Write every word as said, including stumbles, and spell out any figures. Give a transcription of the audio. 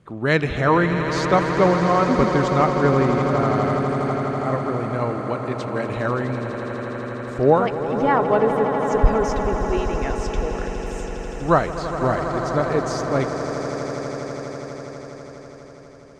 red herring stuff going on, but there's not really, uh, I don't really know what it's red herring for. Like, yeah, what is it supposed to be leading us towards? Right, right. It's not, it's like,